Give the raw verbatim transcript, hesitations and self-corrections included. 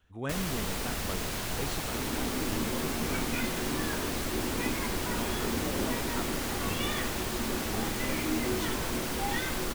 Gwen Wynn at that moment basically